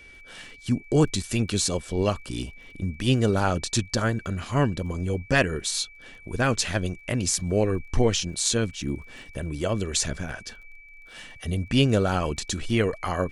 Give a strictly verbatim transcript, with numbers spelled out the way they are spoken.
You ought to think yourself lucky in being allowed to dine unharmed among your betters, without having any smaller portion served you than we others have had, and in being allowed to hear our